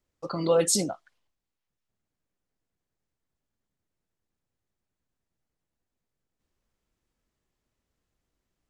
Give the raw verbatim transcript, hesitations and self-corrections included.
更多的技能。